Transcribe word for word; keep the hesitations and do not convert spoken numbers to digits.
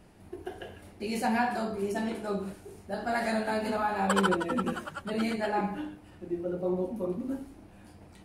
Tig-isang hotdog, tig-isang itlog. Dapat pala ganun lang ginawa namin yun. Merienda lang. Hindi pala pang mukbang.